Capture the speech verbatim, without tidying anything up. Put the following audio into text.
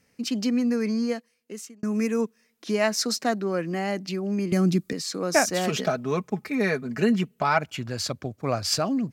a gente diminuiria esse número que é assustador, né? De um milhão de pessoas É cegas. assustador porque grande parte dessa população não